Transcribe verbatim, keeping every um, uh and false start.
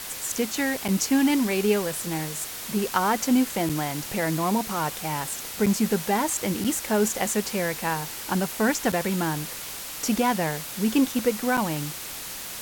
Stitcher and TuneIn Radio listeners, the Odd to Newfoundland Paranormal Podcast brings you the best in East Coast esoterica on the first of every month. Together, we can keep it growing.